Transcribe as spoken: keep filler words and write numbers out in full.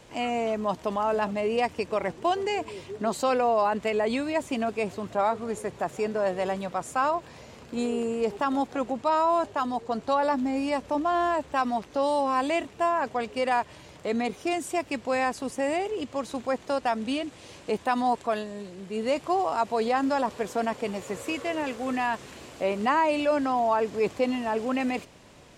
Eh, hemos tomado las medidas que corresponde, no solo ante la lluvia, sino que es un trabajo que se está haciendo desde el año pasado y estamos preocupados, estamos con todas las medidas tomadas, estamos todos alerta a cualquier emergencia que pueda suceder y por supuesto también estamos con Dideco apoyando a las personas que necesiten alguna eh, nylon o algo, estén en alguna emergencia.